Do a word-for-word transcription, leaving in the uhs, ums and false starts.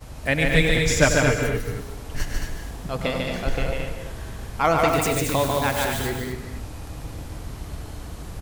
Anything except food. Okay, okay. I don't think it's even called actually grapefruit.